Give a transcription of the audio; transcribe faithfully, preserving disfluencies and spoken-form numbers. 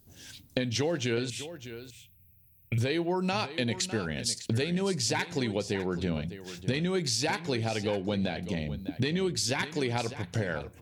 And Georgia's, and Georgia's they were not they inexperienced. Were not inexperienced. They knew exactly, they knew what, exactly they what they were doing. They, were doing. They knew exactly they knew how to go exactly win that game. Win that they knew exactly, they knew exactly how to prepare.